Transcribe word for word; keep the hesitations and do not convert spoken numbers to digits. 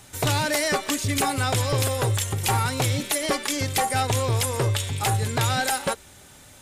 सारे खुशी मनावो, भाई के गीत गावो, आज नारा